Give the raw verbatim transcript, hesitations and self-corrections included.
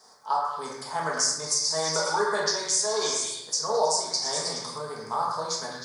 Up with Cameron Smith's team, Ripper G C. It's an all-Aussie team, including Mark Leishman,